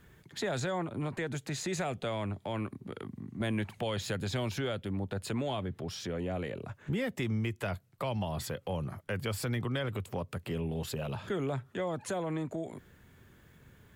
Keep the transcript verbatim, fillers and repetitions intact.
Siellä se on, no tietysti sisältö on, on mennyt pois sieltä ja se on syöty, mutta että se muovipussi on jäljellä. Mieti mitä kamaa se on, että jos se niinku neljäkymmentä vuotta killuu siellä. Kyllä, joo, että siellä on niinku